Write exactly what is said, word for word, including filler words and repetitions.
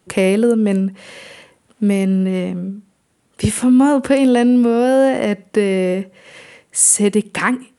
lokalet, men, men øh, vi formåede på en eller anden måde at øh, sætte gang